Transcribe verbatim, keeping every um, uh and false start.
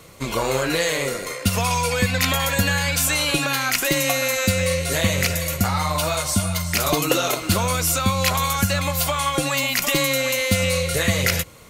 I'm going in. Four in the morning, I ain't seen my bed. Damn, all hustle, no luck. Going so hard that my phone went dead. Damn.